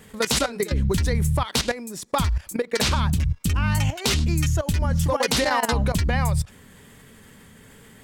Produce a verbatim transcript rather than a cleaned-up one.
Sunday with J Fox, name the spot, make it hot. I hate E so much. Slow right it down, now. Hook up, bounce.